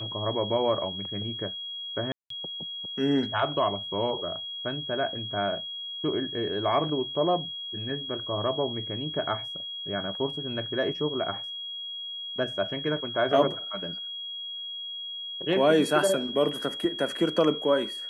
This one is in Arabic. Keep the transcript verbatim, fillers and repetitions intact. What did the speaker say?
كهرباء باور او ميكانيكا، فاهم؟ امم. يعدوا على الصوابع. فانت لا، انت سوق ال- العرض والطلب بالنسبه لكهرباء وميكانيكا احسن، يعني فرصه انك تلاقي شغل احسن. بس عشان كده كنت عايز ابعد طب عن مدني. غير كده كويس، كده احسن برضو، تفكير تفكير طالب كويس.